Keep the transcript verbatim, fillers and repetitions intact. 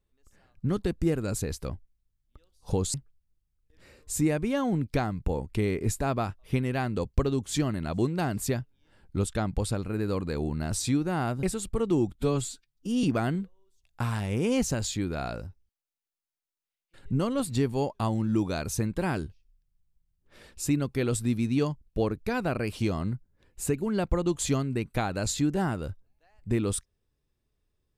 No te pierdas esto. José. Si había un campo que estaba generando producción en abundancia, los campos alrededor de una ciudad, esos productos iban a esa ciudad. No los llevó a un lugar central, sino que los dividió por cada región según la producción de cada ciudad, de los